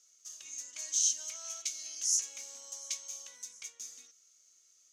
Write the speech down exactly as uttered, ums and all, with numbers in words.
You to show me so.